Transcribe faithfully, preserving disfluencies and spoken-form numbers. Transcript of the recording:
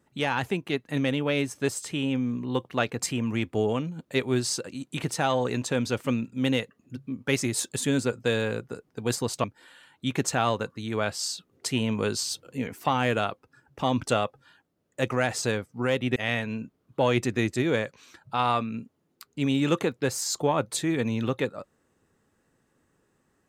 Yeah, I think it, in many ways, this team looked like a team reborn. It was, you could tell in terms of from minute, basically as soon as the, the, the whistle stopped, you could tell that the U S team was, you know, fired up, pumped up, aggressive, ready to end. Boy, did they do it. Um, I mean, you look at this squad too, and you look at